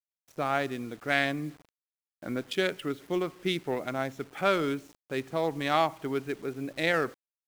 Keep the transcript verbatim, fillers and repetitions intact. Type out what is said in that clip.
side in the Grand, and the church was full of people, and I suppose they told me afterwards it was an Arab